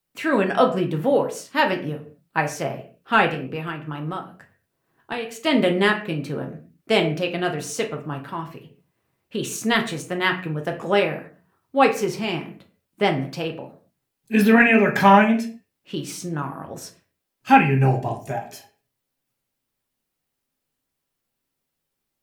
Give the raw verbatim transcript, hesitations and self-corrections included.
Through an ugly divorce, haven't you? I say, hiding behind my mug. I extend a napkin to him, then take another sip of my coffee. He snatches the napkin with a glare, wipes his hand, then the table. Is there any other kind? He snarls. How do you know about that?